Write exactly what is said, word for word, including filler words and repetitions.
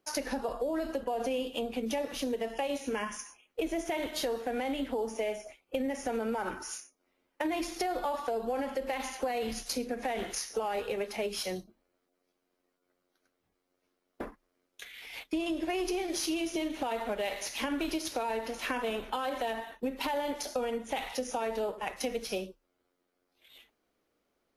to cover all of the body in conjunction with a face mask is essential for many horses in the summer months, and they still offer one of the best ways to prevent fly irritation. The ingredients used in fly products can be described as having either repellent or insecticidal activity.